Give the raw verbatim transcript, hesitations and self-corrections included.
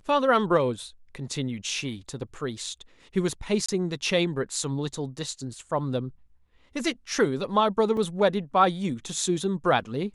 Father Ambrose, continued she to the priest, who was pacing the chamber at some little distance from them, is it true that my brother was wedded by you to Susan Bradley?